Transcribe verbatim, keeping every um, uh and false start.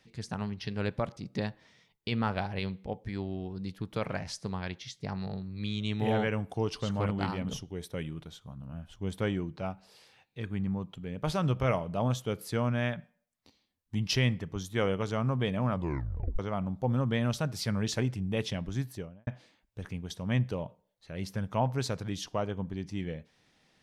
che stanno vincendo le partite, e magari un po' più di tutto il resto magari ci stiamo un minimo, e avere un coach come Monty Williams su questo aiuta, secondo me, su questo aiuta, e quindi molto bene. Passando però da una situazione vincente, positiva, le cose vanno bene, a una le cose vanno un po' meno bene, nonostante siano risaliti in decima posizione, perché in questo momento, se la Eastern Conference ha tredici squadre competitive